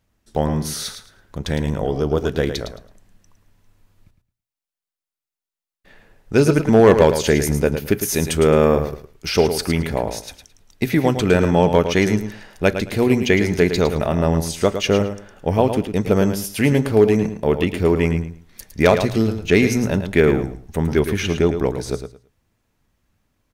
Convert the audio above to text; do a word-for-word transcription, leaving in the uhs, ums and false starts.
response containing all the weather data. There's a bit more about JSON that fits into a short screencast. If you want to learn more about JSON, like decoding JSON data of an unknown structure, or how to implement stream encoding or decoding, the article JSON and Go from the official Go blog is